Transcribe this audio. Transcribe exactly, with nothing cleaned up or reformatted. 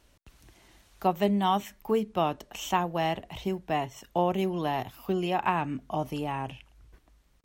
Gofynnodd gwybod llawer rhywbeth o rywle chwilio am oddi ar.